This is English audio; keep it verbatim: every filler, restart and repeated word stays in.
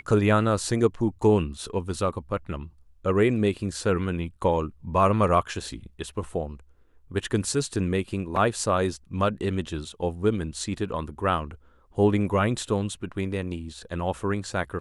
Kalyana Singapore Kones of Visakhapatnam, a rain-making ceremony called Barama Rakshasi is performed, which consists in making life-sized mud images of women seated on the ground, holding grindstones between their knees and offering sacrifice.